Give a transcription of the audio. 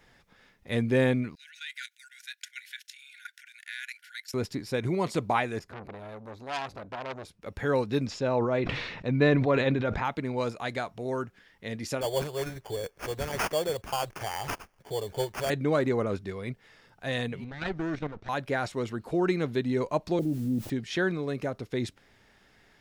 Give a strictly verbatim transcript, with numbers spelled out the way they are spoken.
And then literally got bored with it in twenty fifteen. I put an ad in Craigslist that said, who wants to buy this company? I was lost. I bought all this apparel. It didn't sell right. And then what ended up happening was I got bored and decided I wasn't ready to quit. So then I started a podcast, quote unquote. I had no idea what I was doing. And my version of a podcast was recording a video, uploading to YouTube, sharing the link out to Facebook.